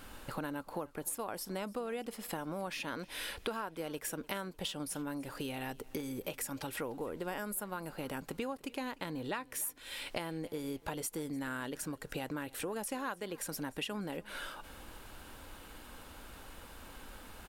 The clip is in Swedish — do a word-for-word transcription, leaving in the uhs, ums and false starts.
Journal Corporate-svar. Så när jag började för fem år sedan, då hade jag liksom en person som var engagerad i x antal frågor. Det var en som var engagerad i antibiotika, en i lax, en i Palestina, liksom ockuperad markfråga. Så jag hade liksom sådana här personer.